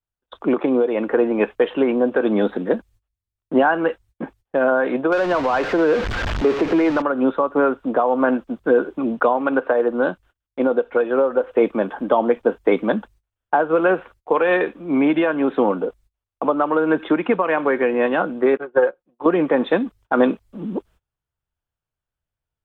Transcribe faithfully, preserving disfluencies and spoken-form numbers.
Looking very encouraging, especially ഇങ്ങനത്തെ ഒരു ന്യൂസിൽ. ഞാൻ ഇതുവരെ ഞാൻ വായിച്ചത് ബേസിക്കലി നമ്മുടെ new south Wales government government സൈഡിൽ നിന്ന് you know the ട്രഷററുടെ statement, ഡൊമിനിക്കിന്റെ statement, as well as കുറെ മീഡിയ ന്യൂസും ഉണ്ട്. അപ്പൊ നമ്മൾ ഇതിന് ചുരുക്കി പറയാൻ പോയി കഴിഞ്ഞു കഴിഞ്ഞാൽ there is a good intention. I mean,